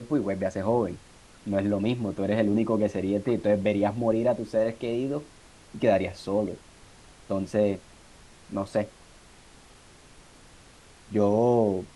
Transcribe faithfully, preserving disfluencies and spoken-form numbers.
y vuelve a ser joven. No es lo mismo, tú eres el único que sería ti, entonces verías morir a tus seres queridos y quedarías solo. Entonces, no sé, yo